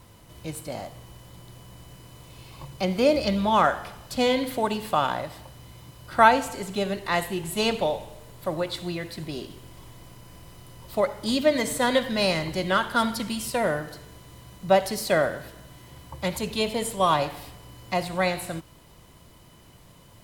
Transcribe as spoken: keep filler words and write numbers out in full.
is dead. And then in Mark ten forty-five, Christ is given as the example for which we are to be. For even the Son of Man did not come to be served, but to serve, and to give his life as ransom